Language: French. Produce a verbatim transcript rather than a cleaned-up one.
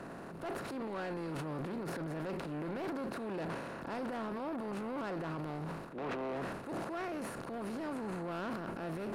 patrimoine. Et aujourd'hui, nous sommes avec le maire de Toul, Aldarmand. Bonjour Aldarmand. Bonjour. Pourquoi est-ce qu'on vient vous voir avec